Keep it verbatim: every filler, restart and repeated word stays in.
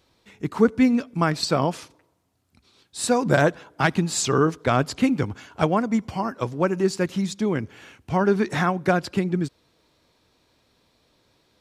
Equipping myself so that I can serve God's kingdom. I want to be part of what it is that He's doing. Part of it, how God's kingdom is